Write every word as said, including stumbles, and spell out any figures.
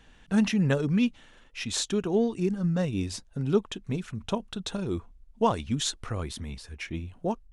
"Don't you know me?" She stood all in a maze, and looked at me from top to toe. "Why, you surprise me," said she. "What